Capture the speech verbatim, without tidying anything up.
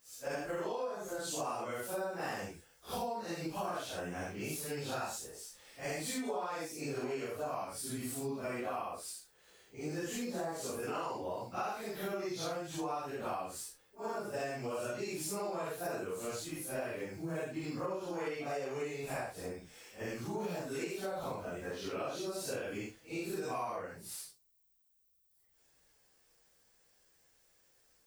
Per ora François were fair men, calm and impartial in administering justice, and too wise in the way of dogs to be fooled by dogs. In the three acts of the novel, Buck and Curly joined two other dogs. One of them was a big snow-white fellow from Spitsbergen who had been brought away by a whaling captain, and who had later accompanied a geological survey into the Barents.